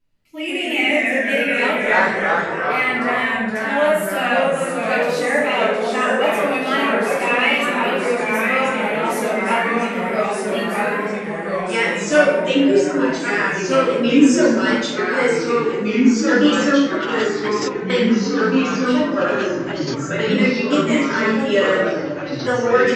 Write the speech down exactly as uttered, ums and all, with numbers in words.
pleading it or getting it out there, and um, tell us uh, what you'd like to share about, about what's going on in our skies, how you're skies, and also about the Musical Girls. Yeah, so thank you so much for having me. It means so much because it means so much because and you know, you get this idea, the Lord